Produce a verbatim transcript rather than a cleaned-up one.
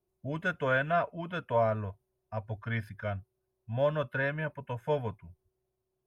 Ούτε το ένα ούτε το άλλο, αποκρίθηκαν, μόνο τρέμει από το φόβο του.